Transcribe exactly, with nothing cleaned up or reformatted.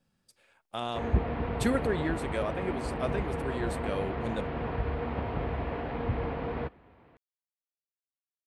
Um, two or three years ago, I think it was, I think it was three years ago when the